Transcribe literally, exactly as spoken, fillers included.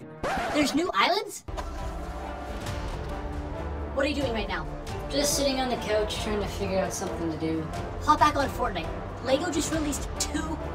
There's new islands? What are you doing right now? Just sitting on the couch trying to figure out something to do. Hop back on Fortnite. LEGO just released two